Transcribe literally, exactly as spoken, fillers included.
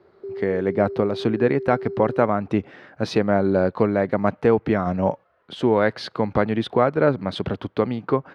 che è legato alla solidarietà, che porta avanti assieme al collega Matteo Piano, suo ex compagno di squadra, ma soprattutto amico,